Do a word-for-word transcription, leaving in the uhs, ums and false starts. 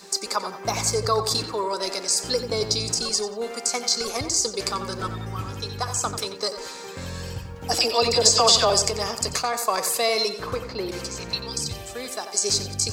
to become a better goalkeeper, or are they going to split their duties, or will potentially Henderson become the number one? I think that's something that I think Ole Gunnar Solskjaer is going to have to clarify fairly quickly, because if he wants to improve that position, particularly